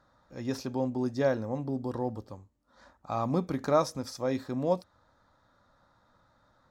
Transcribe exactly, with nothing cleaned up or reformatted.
если бы он был идеальным, он был бы роботом. А мы прекрасны в своих эмоциях.